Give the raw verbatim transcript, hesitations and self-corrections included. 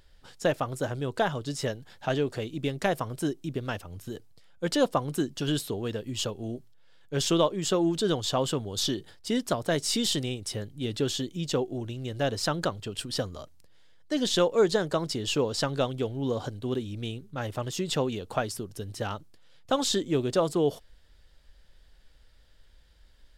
在房子还没有盖好之前，他就可以一边盖房子一边卖房子，而这个房子就是所谓的预售屋。而说到预售屋这种销售模式，其实早在七十年以前，也就是一九五零年代的香港就出现了。那个时候二战刚结束，香港涌入了很多的移民，买房的需求也快速的增加。当时有个叫做